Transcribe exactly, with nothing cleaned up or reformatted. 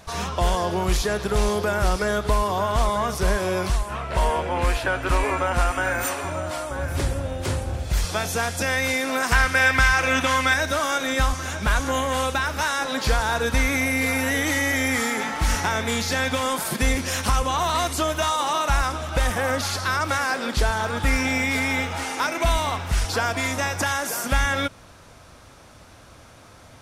آغوشت رو به همه بازه، آغوشت رو به همه وسط این همه مردم دنیا من رو بغل کردی. همیشه گفتی هوا تو دارم بهش عمل کردی. ارباب شبیدت اصلا